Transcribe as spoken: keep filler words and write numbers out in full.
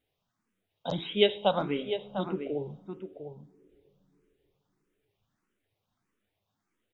Així estava bé, tot ocult.